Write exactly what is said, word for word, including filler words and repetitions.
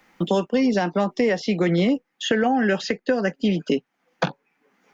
Entreprises implantées à Cigogné selon leur secteur d'activité.